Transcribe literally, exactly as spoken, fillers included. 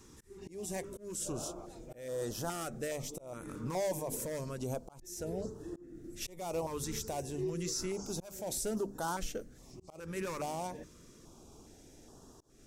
E os recursos é, já desta nova forma de repartição chegarão aos estados e aos municípios, reforçando o caixa para melhorar